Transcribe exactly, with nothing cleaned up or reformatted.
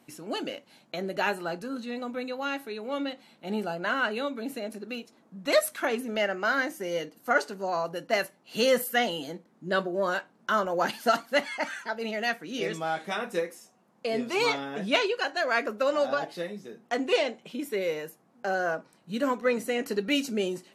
some women. And the guys are like, dude, you ain't gonna bring your wife or your woman? And he's like, nah, you don't bring sand to the beach. This crazy man of mine said, first of all, that that's his saying, number one. I don't know why he thought that. I've been hearing that for years. In my context. And then, mine. yeah, you got that right, because don't know what. I changed it. And then he says, uh, you don't bring sand to the beach means